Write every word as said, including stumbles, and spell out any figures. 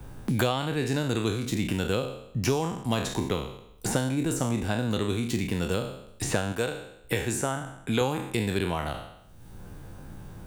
ഗാനരചന നിർവഹിച്ചിരിക്കുന്നത് ജോൺ മജ്കുട്ടോ. സംഗീത സംവിധാനം നിർവഹിച്ചിരിക്കുന്നത് ശങ്കർ, എഹ്സാൻ, ലോയ് എന്നിവരുമാണ്.